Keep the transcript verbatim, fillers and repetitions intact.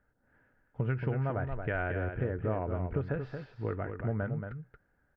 Konstruksjonen av verket er preget av en prosess hvor hvert moment